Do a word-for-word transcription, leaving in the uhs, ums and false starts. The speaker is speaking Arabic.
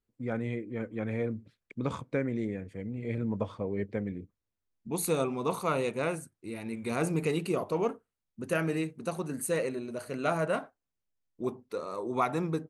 يعني يعني هي المضخه بتعمل ايه يعني؟ فاهمني ايه المضخه وهي بتعمل ايه؟ بص، يا المضخه هي جهاز، يعني جهاز ميكانيكي يعتبر. بتعمل ايه؟ بتاخد السائل اللي داخل لها ده وت... وبعدين